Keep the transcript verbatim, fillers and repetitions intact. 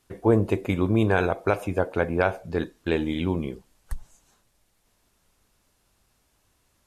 El puente que ilumina la plácida claridad del plenilunio.